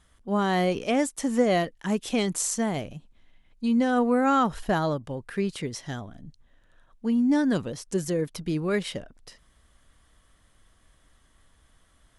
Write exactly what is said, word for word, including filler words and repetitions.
Why, as to that, I can't say. You know, we're all fallible creatures, Helen. We none of us deserve to be worshipped.